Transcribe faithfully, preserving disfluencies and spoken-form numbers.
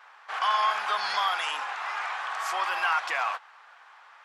On the money for the knockout.